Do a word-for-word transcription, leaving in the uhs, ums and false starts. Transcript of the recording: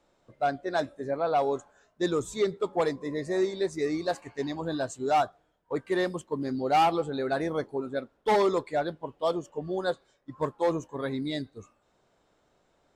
importante enaltecer la labor de los ciento cuarenta y seis ediles y edilas que tenemos en la ciudad. Hoy queremos conmemorarlo, celebrar y reconocer todo lo que hacen por todas sus comunas y por todos sus corregimientos.